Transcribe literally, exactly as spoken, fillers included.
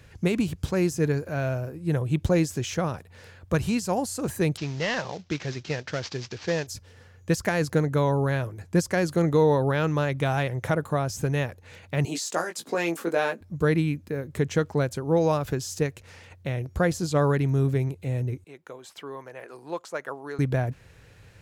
Maybe he plays it, uh, you know, he plays the shot. But he's also thinking now, because he can't trust his defense, this guy's going to go around. This guy's going to go around my guy and cut across the net. And he starts playing for that. Brady uh, Tkachuk lets it roll off his stick, and Price is already moving, and it, it goes through him, and it looks like a really bad